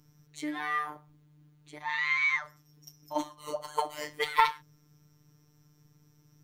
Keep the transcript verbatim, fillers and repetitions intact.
Chill out. Chill out. Oh, oh, that.